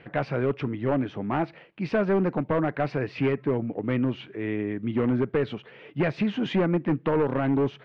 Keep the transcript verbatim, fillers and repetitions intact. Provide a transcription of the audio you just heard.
casa de ocho millones o más, quizás deben de comprar una casa de siete o, o menos eh, millones de pesos. Y así sucesivamente en todos los rangos